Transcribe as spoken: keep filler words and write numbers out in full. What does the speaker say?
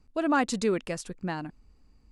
What am I to do at Guestwick Manor?